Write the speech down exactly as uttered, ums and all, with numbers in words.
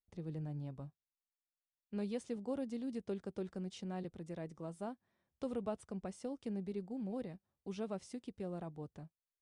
посматривали на небо. Но если в городе люди только-только начинали продирать глаза, то в рыбацком поселке на берегу моря уже вовсю кипела работа.